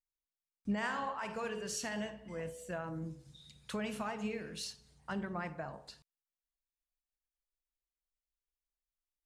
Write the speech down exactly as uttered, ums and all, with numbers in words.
Now I go to the Senate with um, twenty-five years under my belt.